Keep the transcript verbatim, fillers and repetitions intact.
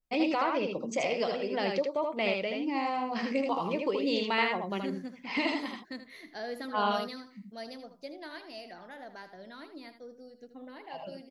Nếu như có thì cũng sẽ gửi những lời chúc tốt đẹp đến uh, cái bọn nhất quỷ nhì ma một mình. Ừ, xong rồi mời Ờ, nhân mời nhân vật chính nói nè, đoạn đó là bà tự nói nha, tôi tôi tôi không nói đâu, tôi